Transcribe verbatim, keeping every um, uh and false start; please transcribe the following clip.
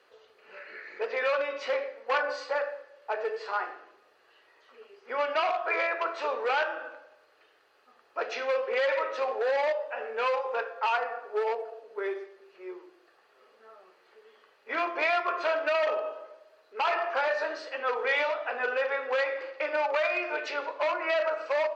But he'll only take one step at a time. You will not be able to run, but you will be able to walk and know that I walk with you. You'll be able to know my presence in a real and a living way, in a way that you've only ever thought